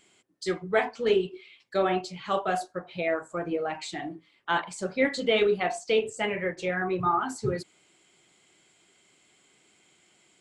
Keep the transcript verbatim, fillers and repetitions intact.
directly going to help us prepare for the election. Uh, so here today we have State Senator Jeremy Moss, who is